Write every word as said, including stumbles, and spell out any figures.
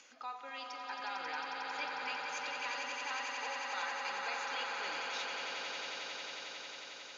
Incorporated Agora, sit next to Calabasas Oak Park and Westlake Village.